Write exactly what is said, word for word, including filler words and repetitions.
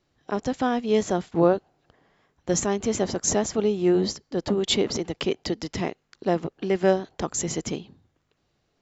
after five years of work the scientists have successfully used the two chips in the kit to detect liver toxicity